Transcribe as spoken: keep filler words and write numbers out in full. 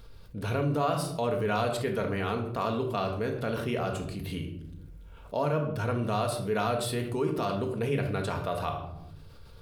دھرم داس اور ویراج کے درمیان تعلقات میں تلخی آ چکی تھی اور اب دھرم داس ویراج سے کوئی تعلق نہیں رکھنا چاہتا تھا۔